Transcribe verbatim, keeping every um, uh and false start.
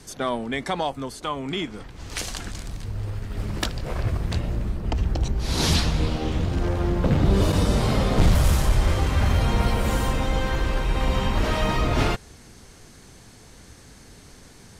Stone. Didn't come off no stone neither.